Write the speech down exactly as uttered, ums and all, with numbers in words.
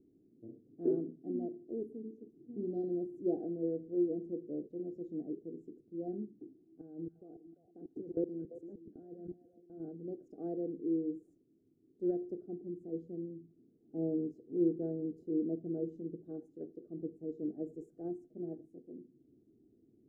Um, and that unanimous, yeah, and we're re-entered the general session at eight thirty-six p m Um, but back to the voting discussion item. Uh, the next item is director compensation, and we're going to make a motion to pass director compensation as discussed. Can I have a second?